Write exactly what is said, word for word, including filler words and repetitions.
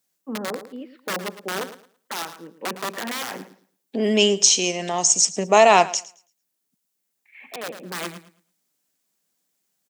Não, e escova por, pasme, oitenta reais. Mentira, nossa, super barato. É, mas